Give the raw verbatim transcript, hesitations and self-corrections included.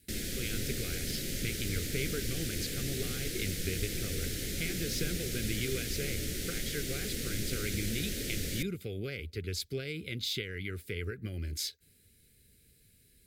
onto glass, making your favorite moments come alive in vivid color. Hand-assembled in the U S A, fracture glass prints are a unique and beautiful way to display and share your favorite moments.